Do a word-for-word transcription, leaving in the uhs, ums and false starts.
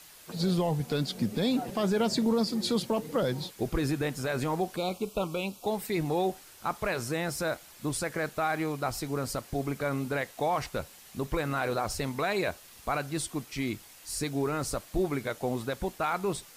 exorbitantes que tem, fazer a segurança dos seus próprios prédios. O presidente Zezinho Albuquerque também confirmou a presença do secretário da Segurança Pública, André Costa, no plenário da Assembleia para discutir segurança pública com os deputados